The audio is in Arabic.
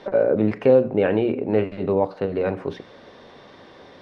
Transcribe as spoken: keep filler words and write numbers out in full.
بالكاد يعني نجد وقتا لأنفسنا.